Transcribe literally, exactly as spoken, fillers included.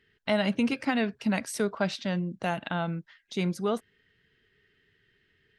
And I think it kind of connects to a question that um, James Wilson